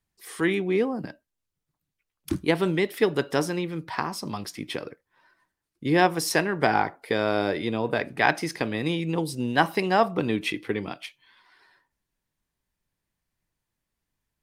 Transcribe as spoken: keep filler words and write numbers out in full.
freewheeling it. You have a midfield that doesn't even pass amongst each other. You have a center back, uh, you know, that Gatti's come in. He knows nothing of Bonucci, pretty much.